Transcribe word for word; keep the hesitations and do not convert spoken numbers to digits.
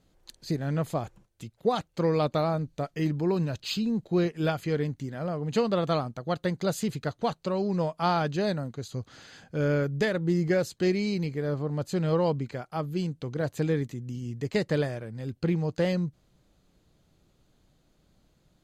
Sì, ne hanno fatti quattro l'Atalanta e il Bologna, cinque la Fiorentina. Allora, cominciamo dall'Atalanta, quarta in classifica, quattro a uno a Genoa in questo eh, derby di Gasperini, che la formazione orobica ha vinto grazie alle reti di De Ketelaere nel primo tempo.